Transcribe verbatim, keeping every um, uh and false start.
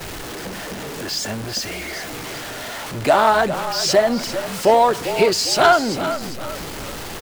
the seven seas. God sent forth His Son